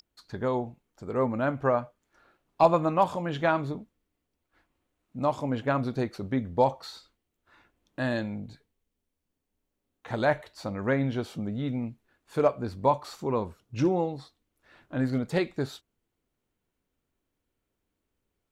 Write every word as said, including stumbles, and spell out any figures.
to go to the Roman emperor. Other than Nachum Ish Gamzu. Nachum Ish Gamzu takes a big box and collects and arranges from the Yidden, fill up this box full of jewels, and he's going to take this